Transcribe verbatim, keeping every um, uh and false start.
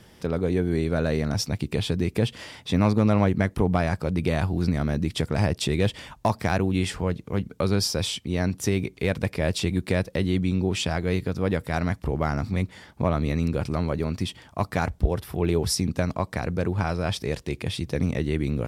Tényleg a jövő év elején lesz nekik esedékes, és én azt gondolom, hogy megpróbálják addig elhúzni, ameddig csak lehetséges, akár úgy is, hogy, hogy az összes ilyen cég érdekeltségüket, egyéb ingóságaikat, vagy akár megpróbálnak még valamilyen ingatlan vagyont is, akár portfólió szinten, akár beruházást értékesíteni egyéb ingatlan.